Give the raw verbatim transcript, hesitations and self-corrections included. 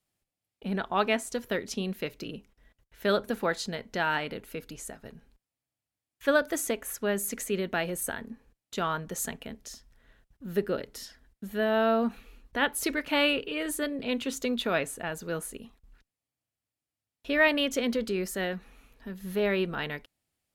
In August of thirteen fifty, Philip the Fortunate died at fifty-seven. Philip the Sixth was succeeded by his son, John the Second, the Good, though that Super K is an interesting choice, as we'll see. Here I need to introduce a, a very minor